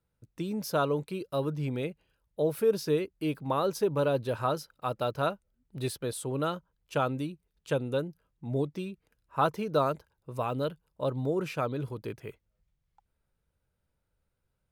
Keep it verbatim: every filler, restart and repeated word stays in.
तीन सालों की अवधि में ओफिर से एक माल से भरा जहाज़ आता था जिसमें सोना, चाँदी, चंदन, मोती, हाथी दाँत, वानर और मोर शामिल होते थे।